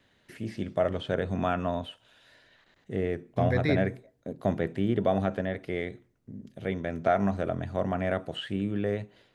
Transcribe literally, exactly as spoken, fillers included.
difícil para los seres humanos. Eh, vamos a Competir. tener que eh, competir, vamos a tener que reinventarnos de la mejor manera posible.